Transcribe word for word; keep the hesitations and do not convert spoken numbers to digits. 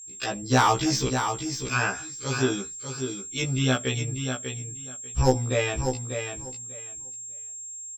กันยาวที่สุดยาวที่สุดอ่าก็คือก็คืออินเดียเป็นอินเดียเป็นพรมแดนพรมแดน